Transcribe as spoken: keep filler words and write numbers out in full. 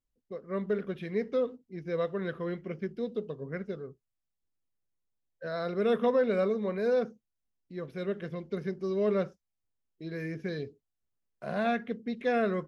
rompe el cochinito y se va con el joven prostituto para cogérselo. Al ver al joven le da las monedas y observa que son trescientas bolas y le dice, ah, qué pica, lo,